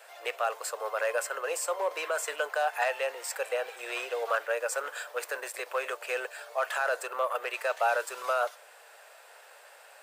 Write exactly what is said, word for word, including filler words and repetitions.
नेपालको समूहमा रहेका छन् भने समूह बीमा श्रीलङ्का, आयरल्यान्ड, स्कटल्यान्ड, युएई र ओमान रहेका छन्। वेस्ट इन्डिजले पहिलो खेल अठार जुनमा, अमेरिका बाह्र जुनमा